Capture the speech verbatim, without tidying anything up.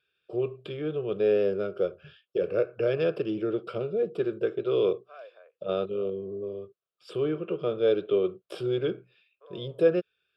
こうっていうのもね、なんか、いや、ら来年あたり色々考えてるんだけど、はいはい。あの、そういうこと考えると、ツール、うん。インターネ